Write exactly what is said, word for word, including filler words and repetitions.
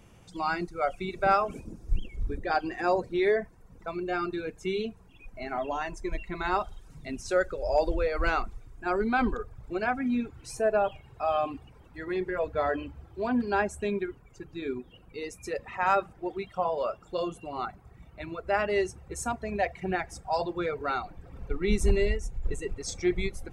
line to our feed valve. We've got an L here coming down to a T, and our line's going to come out and circle all the way around. Now remember, whenever you set up um, your rain barrel garden, one nice thing to, to do is to have what we call a closed line. And what that is, is something that connects all the way around. The reason is, is it distributes the